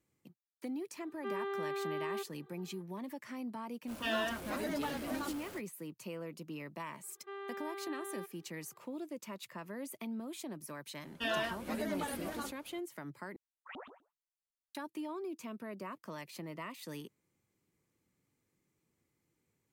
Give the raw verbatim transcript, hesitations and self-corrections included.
The new Temper-Adapt collection at Ashley brings you one-of-a-kind body control technology, making every sleep tailored to be your best. The collection also features cool-to-the-touch covers and motion absorption to help eliminate sleep disruptions from partners. Shop the all-new Temper-Adapt collection at Ashley.